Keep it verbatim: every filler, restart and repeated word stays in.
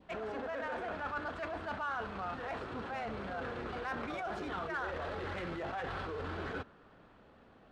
Sembra quando c'è questa palma, è stupenda, la biocittà. È in viaggio.